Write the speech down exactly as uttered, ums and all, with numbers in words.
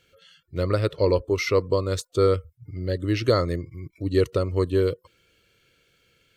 Nem lehet alaposabban ezt megvizsgálni? Úgy értem, hogy